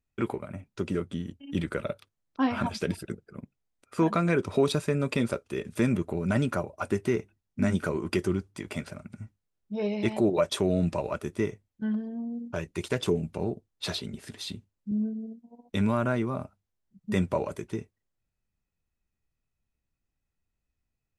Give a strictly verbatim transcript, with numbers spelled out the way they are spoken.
る子がね、時々いるからはいはい。話したりするんだけど、そう考えると放射線の検査って全部こう何かを当てて何かを受け取るっていう検査なんだね。エへえ。コーは超音波を当てて、うーん。帰ってきた超音波を写真にするし、うーん。エムアールアイ は電波を当てて